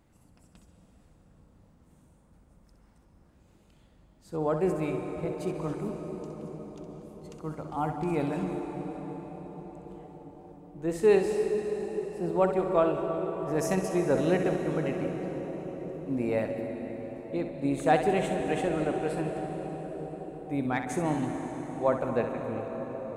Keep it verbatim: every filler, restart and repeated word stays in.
So, what is the H equal to? It's equal to R T ln. This is this is what you call is essentially the relative humidity in the air. If the saturation pressure will represent the maximum water that it will